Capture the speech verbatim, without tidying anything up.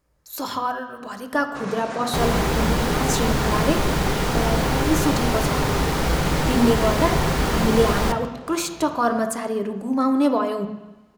सहरभरिका खुद्रा पसलहरूको निर्माण श्रृङ्खलाले रिस उठेको छ। तिनले गर्दा हामीले हाम्रा उत्कृष्ट कर्मचारीहरू गुमाउने भयौँ।